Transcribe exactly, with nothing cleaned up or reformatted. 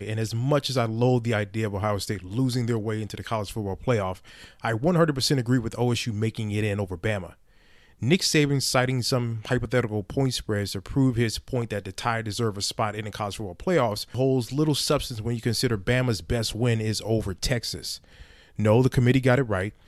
And as much as I loathe the idea of Ohio State losing their way into the college football playoff, I one hundred percent agree with O S U making it in over Bama. Nick Saban citing some hypothetical point spreads to prove his point that the Tide deserve a spot in the college football playoffs holds little substance when you consider Bama's best win is over Texas. No, the committee got it right.